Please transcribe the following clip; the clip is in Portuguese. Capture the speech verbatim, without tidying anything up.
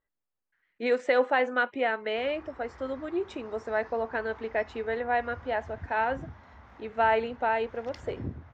E o seu faz mapeamento, faz tudo bonitinho. Você vai colocar no aplicativo, ele vai mapear a sua casa e vai limpar aí pra você.